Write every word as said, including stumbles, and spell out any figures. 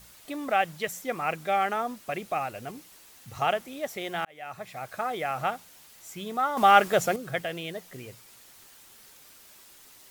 किं राज्यस्य मार्गाणां परिपालनं भारतीयसेनायाः शाखायाः सीमामार्गसङ्घटनेन क्रियते।